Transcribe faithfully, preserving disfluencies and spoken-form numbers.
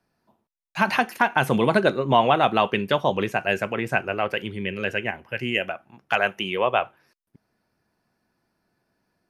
ถ้าถ้าถ้าอ่าสมมุติว่าถ้าเกิดมองว่าแบบเราเป็นเจ้าของบริษัทอะไรสักบริษัทแล้วเราจะ implement อะไรสักอย่างเพื่อที่จะแบบการันตีว่าแบบ